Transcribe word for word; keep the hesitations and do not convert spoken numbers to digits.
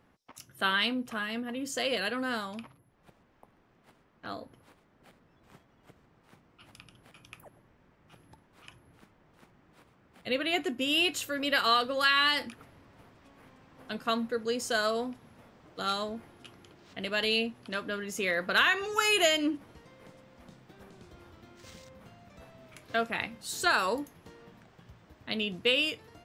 Thyme? Thyme? How do you say it? I don't know. Help. Anybody at the beach for me to ogle at? Uncomfortably so. Low. Anybody? Nope, nobody's here. But I'm waiting! Okay, so... I need bait.